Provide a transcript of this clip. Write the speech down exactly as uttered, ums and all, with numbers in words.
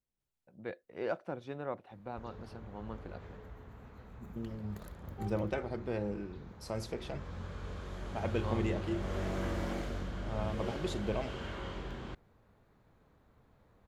ب... ايه اكتر جينرا بتحبها م- مثلا عموما في الافلام؟ مم. زي ما قلت لك بحب الساينس فيكشن، بحب اه. الكوميدي اكيد. آه ما بحبش الدراما.